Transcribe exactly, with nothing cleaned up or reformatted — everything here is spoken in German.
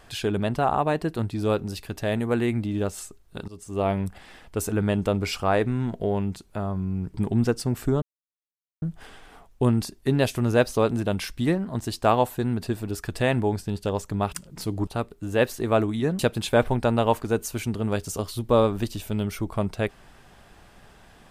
Elemente erarbeitet und die sollten sich Kriterien überlegen, die das sozusagen das Element dann beschreiben und ähm, eine Umsetzung führen. Und in der Stunde selbst sollten sie dann spielen und sich daraufhin mithilfe des Kriterienbogens, den ich daraus gemacht so gut habe, selbst evaluieren. Ich habe den Schwerpunkt dann darauf gesetzt zwischendrin, weil ich das auch super wichtig finde im Schulkontext,